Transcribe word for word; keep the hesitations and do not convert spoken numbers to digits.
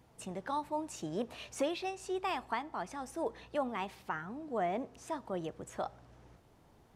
情的高峰期，随身携带环保酵素，用来防蚊，效果也不错。